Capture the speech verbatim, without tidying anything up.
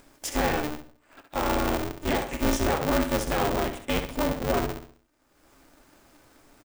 ten. Um, yeah, the user net worth is now like eight point one.